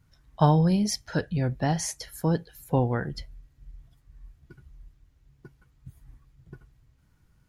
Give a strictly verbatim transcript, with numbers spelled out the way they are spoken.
Always put your best foot forward.